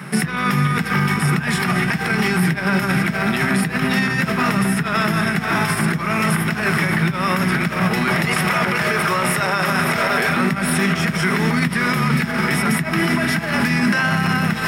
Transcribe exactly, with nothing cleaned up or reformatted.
Знай, что это не зря, не весенняя полоса скоро растает, как лед. Улыбнись проблеме в глаза, и она сейчас же уйдет, и совсем небольшая беда.